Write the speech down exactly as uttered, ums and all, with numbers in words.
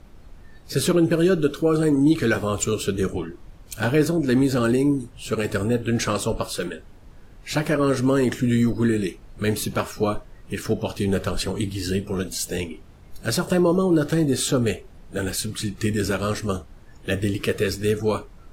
C'est sur une période de trois ans et demi que l'aventure se déroule, à raison de la mise en ligne sur Internet d'une chanson par semaine. Chaque arrangement inclut du ukulélé, même si parfois il faut porter une attention aiguisée pour le distinguer. À certains moments, on atteint des sommets dans la subtilité des arrangements, la délicatesse des voix,